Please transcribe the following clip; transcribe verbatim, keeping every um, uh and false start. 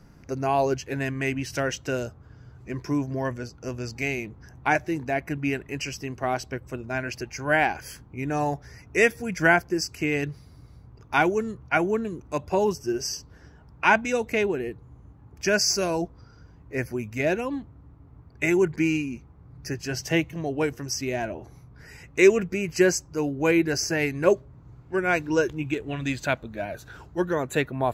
the knowledge and then maybe starts to improve more of his of his game. I think that could be an interesting prospect for the Niners to draft. You know, if we draft this kid, I wouldn't I wouldn't oppose this. I'd be okay with it. Just so if we get him, it would be to just take him away from Seattle. It would be just the way to say, nope, we're not letting you get one of these type of guys. We're going to take him off